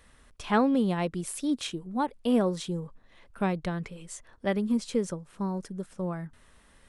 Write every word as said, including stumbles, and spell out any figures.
"Tell me, I beseech you, what ails you?" cried Dantes, letting his chisel fall to the floor.